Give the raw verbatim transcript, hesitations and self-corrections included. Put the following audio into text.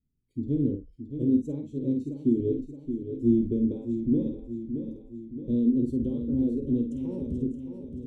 container, and it's actually executed the bin bash command. And, and so Docker has an attached